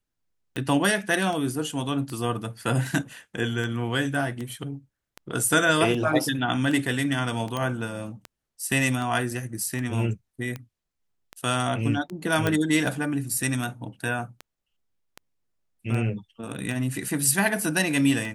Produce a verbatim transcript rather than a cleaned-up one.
انت موبايلك تقريبا ما بيظهرش موضوع الانتظار ده، فالموبايل ده عجيب شويه. بس انا ايه واحد اللي صاحبي حصل؟ كان عمال يكلمني على موضوع السينما، وعايز يحجز السينما ومش امم. عارف ايه. فكنا امم. قاعدين كده عمال يقول لي ايه الافلام اللي في السينما وبتاع. ف امم. يعني في في, بس في حاجات صدقني جميله يعني.